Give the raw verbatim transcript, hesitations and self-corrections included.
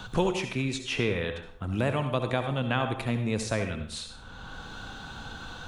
The Portuguese cheered, and led on by the governor now became the assailants.